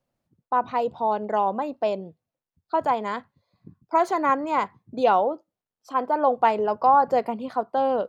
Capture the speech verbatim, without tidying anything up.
ประไพพรรอไม่เป็น เข้าใจนะ เพราะฉะนั้นเนี่ย เดี๋ยวฉันจะลงไป แล้วก็เจอกันที่เคาน์เตอร์